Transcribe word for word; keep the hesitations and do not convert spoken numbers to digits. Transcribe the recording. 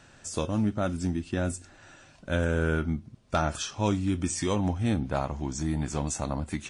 ساران می‌پردازیم یکی از بخش‌های بسیار مهم در حوزه نظام سلامت